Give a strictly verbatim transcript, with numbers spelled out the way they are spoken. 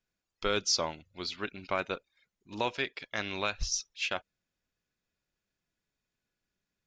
"Birdsong" was written by the Lovick and Les Schapelle.